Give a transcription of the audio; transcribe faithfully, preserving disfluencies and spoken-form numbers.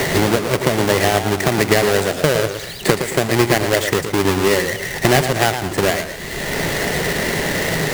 and what equipment they have, and we come together as a whole to perform any kind of rescue or food in the area. And that's what happened today.